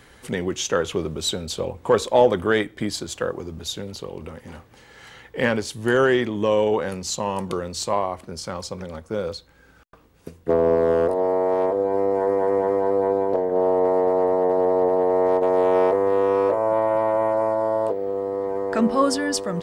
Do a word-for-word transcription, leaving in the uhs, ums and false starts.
which starts with a bassoon solo. Of course, all the great pieces start with a bassoon solo, don't you know? And it's very low and somber and soft and sounds something like this. Composers from